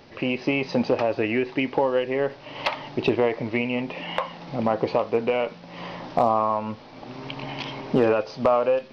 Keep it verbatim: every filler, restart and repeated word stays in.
P C since it has a U S B port right here, which is very convenient. Microsoft did that. Um, yeah, that's about it.